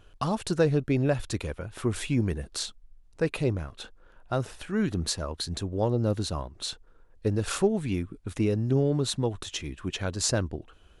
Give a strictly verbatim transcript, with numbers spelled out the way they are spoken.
After they had been left together for a few minutes, they came out and threw themselves into one another's arms, in the full view of the enormous multitude which had assembled.